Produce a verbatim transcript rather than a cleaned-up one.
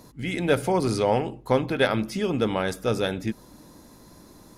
Wie in der Vorsaison konnte der amtierende Meister seinen Titel